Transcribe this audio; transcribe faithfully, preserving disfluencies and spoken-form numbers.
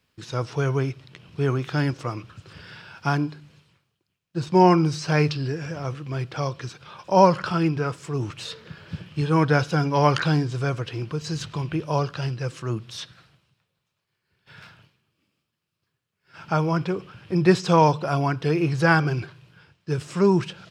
of where we where we came from. And this morning's title of my talk is All Kind of Fruits. You know that song, all kinds of everything, but this is going to be all kind of fruits. I want to, in this talk, I want to examine the fruit